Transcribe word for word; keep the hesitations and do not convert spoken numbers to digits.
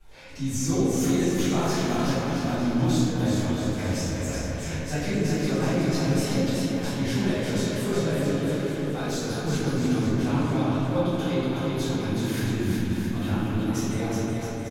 die so viel Spaß gemacht hat, die mussten das so begeistert sein. Seitdem sind sie radikalisiert, die Schule etwas entfürchtet, als das ursprünglich noch geplant war, Porträtarbeit zu filmen. Und dann ist er